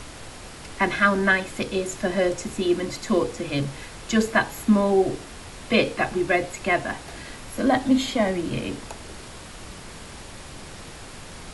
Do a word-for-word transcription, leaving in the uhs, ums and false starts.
and how nice it is for her to see him and to talk to him. Just that small bit that we read together. So let me show you.